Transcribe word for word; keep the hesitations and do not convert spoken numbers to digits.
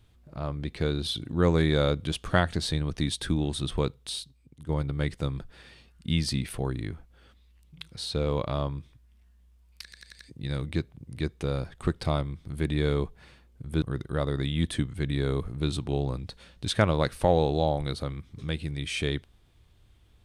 um, because really uh, just practicing with these tools is what's going to make them easy for you. So um, you know, get get the QuickTime video, or rather the YouTube video visible, and just kind of like follow along as I'm making these shapes.